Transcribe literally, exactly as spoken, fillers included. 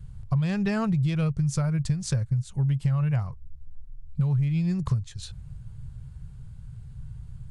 A man down to get up inside of ten seconds or be counted out. No hitting in the clinches.